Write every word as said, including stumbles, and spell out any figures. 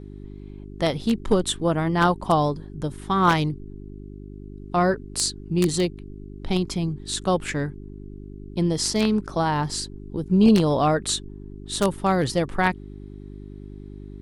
that he puts what are now called the fine arts, music, painting, sculpture, in the same class with menial arts so far as their practice